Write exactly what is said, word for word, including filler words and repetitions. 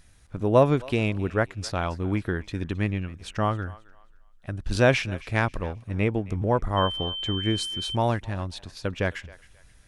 For the love of gain would reconcile the weaker to the dominion of the stronger, and the possession of capital enabled the more powerful to reduce the smaller towns to subjection.